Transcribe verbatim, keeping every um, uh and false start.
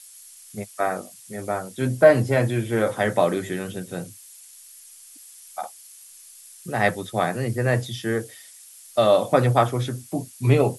明白了，明白了。就但你现在就是还是保留学生身份。啊，那还不错啊。那你现在其实，呃，换句话说是不没有